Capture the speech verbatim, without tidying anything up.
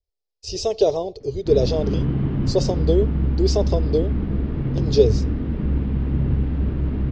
six cent quarante rue de la Gendrie, soixante-deux, deux cent trente-deux, Injez